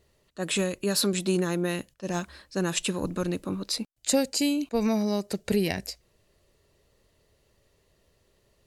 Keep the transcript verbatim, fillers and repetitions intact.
Takže ja som vždy najmä teda za návštevu odbornej pomoci. Čo ti pomohlo to prijať?